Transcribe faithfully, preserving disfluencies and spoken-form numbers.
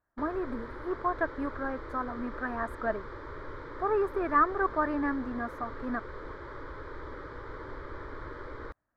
मैले धेरै पटक यो प्रयोग चलाउने प्रयास गरेँ, तर यसले राम्रो परिणाम दिन सकेन।